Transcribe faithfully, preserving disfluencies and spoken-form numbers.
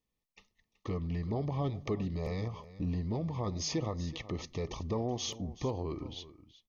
Comme les membranes polymères, les membranes céramiques peuvent être denses ou poreuses.